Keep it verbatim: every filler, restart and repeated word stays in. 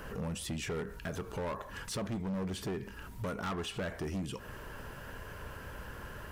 orange t-shirt at the park. Some people noticed it, but I respect it. He was